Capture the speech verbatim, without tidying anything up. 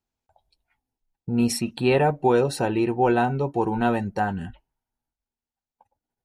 Ni siquiera puedo salir volando por una ventana.